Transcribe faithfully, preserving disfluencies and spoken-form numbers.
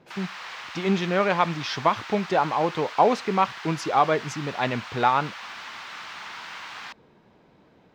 Die Ingenieure haben die Schwachpunkte am Auto ausgemacht und sie arbeiten sie mit einem Plan